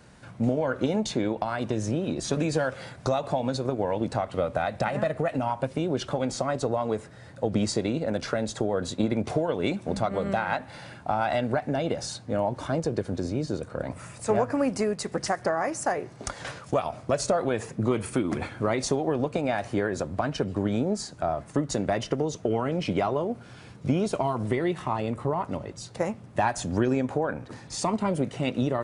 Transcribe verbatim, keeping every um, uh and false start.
more into eye disease. So these are glaucomas of the world, we talked about that. Diabetic yeah. retinopathy, which coincides along with obesity and the trends towards eating poorly, we'll talk mm-hmm. about that, uh, and retinitis, you know, all kinds of different diseases occurring. So yeah. what can we do to protect our eyesight? Well, let's start with good food, right? So what we're looking at here is a bunch of greens, uh, fruits and vegetables, orange, yellow. These are very high in carotenoids. Okay. That's really important. Sometimes we can't eat our